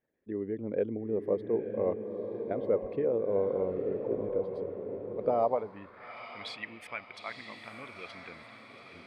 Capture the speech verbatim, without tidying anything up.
Det er jo i virkeligheden alle muligheder for at stå og nærmest være parkeret og, og øh, gro i deres. Og der arbejder vi, kan man sige, ud fra en betragtning om, der er noget, der hedder sådan den